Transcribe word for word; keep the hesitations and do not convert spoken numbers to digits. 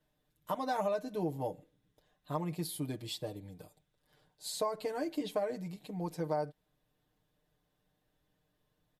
اما در حالت دوم، همونی که سود بیشتری میداد، ساکنهای کشورهای دیگه که متوجه